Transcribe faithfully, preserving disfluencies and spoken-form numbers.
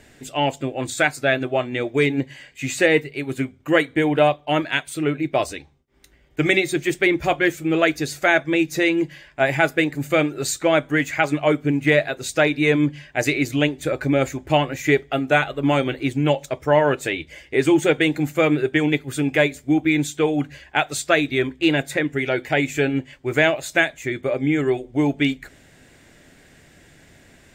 Arsenal on Saturday and the one nil win. She said it was a great build-up. I'm absolutely buzzing. The minutes have just been published from the latest Fab meeting. Uh, it has been confirmed that the Sky Bridge hasn't opened yet at the stadium, as it is linked to a commercial partnership, and that at the moment is not a priority. It has also been confirmed that the Bill Nicholson gates will be installed at the stadium in a temporary location without a statue, but a mural will be